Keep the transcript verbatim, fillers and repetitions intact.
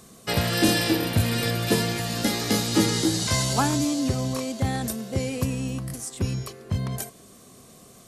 Winding your way down on Baker Street,